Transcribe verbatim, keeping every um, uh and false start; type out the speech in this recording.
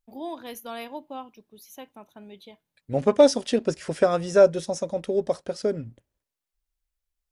En gros, on reste dans l'aéroport, du coup, c'est ça que t'es en train de me dire. Mais on peut pas sortir parce qu'il faut faire un visa à deux cent cinquante euros par personne.